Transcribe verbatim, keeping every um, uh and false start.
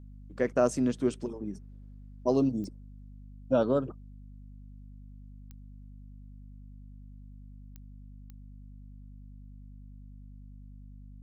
O que é que está assim nas tuas playlists? Fala-me disso. Já agora?